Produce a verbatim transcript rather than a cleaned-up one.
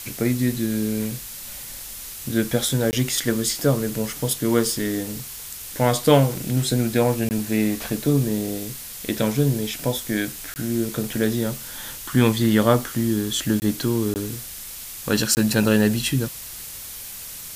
j'ai pas idée de, de personnes âgées qui se lèvent aussi tard, mais bon, je pense que ouais, c'est... Pour l'instant, nous, ça nous dérange de nous lever très tôt, mais étant jeune, mais je pense que plus, comme tu l'as dit, hein, plus on vieillira, plus euh, se lever tôt, euh, on va dire que ça deviendra une habitude. Hein.